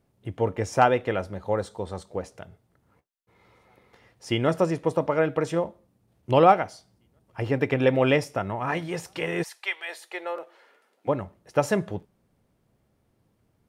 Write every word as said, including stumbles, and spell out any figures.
y porque sabe que las mejores cosas cuestan. Si no estás dispuesto a pagar el precio, no lo hagas. Hay gente que le molesta, ¿no? Ay, es que, es que, es que no... Bueno, estás emputado.